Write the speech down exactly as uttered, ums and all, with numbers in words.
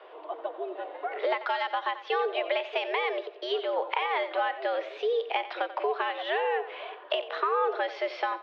La collaboration du blessé même, il ou elle doit aussi être courageux et prendre ce sang